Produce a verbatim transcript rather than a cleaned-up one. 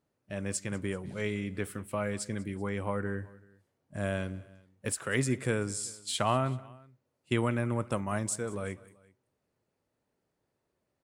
and it's gonna be a way different fight. It's gonna be way harder, and it's crazy because Sean, he went in with the mindset like